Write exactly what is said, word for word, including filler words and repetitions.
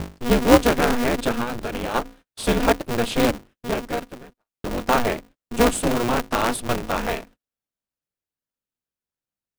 ये वो जगह है जहाँ दरिया सिलहट नशेब या गर्त में होता है जो सुरमा तास बनता है।